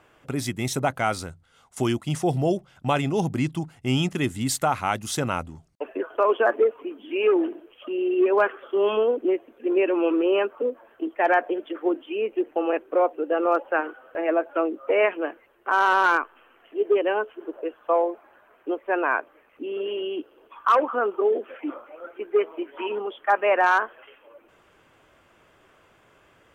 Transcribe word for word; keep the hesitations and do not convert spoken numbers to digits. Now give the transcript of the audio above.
presidência da Casa. Foi o que informou Marinor Brito em entrevista à Rádio Senado. O pessoal já decidiu que eu assumo, nesse primeiro momento, em caráter de rodízio, como é próprio da nossa relação interna, a liderança do PSOL no Senado. E ao Randolph, se decidirmos, caberá